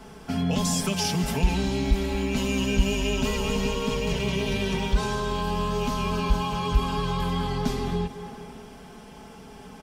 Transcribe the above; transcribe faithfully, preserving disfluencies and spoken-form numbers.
Ostašem tvoj.